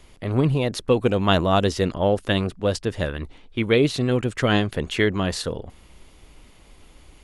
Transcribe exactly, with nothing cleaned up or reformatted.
And when he had spoken of my lot as in all things blessed of heaven, he raised a note of triumph and cheered my soul.